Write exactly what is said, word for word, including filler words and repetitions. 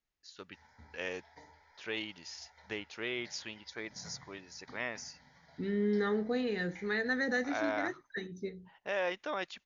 sobre é, trades, day trades, swing trades, essas coisas, você conhece? Não conheço, mas na verdade achei interessante. É, então é tipo